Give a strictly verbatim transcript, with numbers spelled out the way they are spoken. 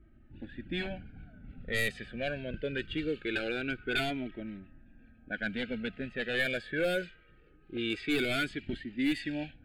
Positivo. Eh, se sumaron un montón de chicos que la verdad no esperábamos con la cantidad de competencia que había en la ciudad. Y sí, el balance es positivísimo.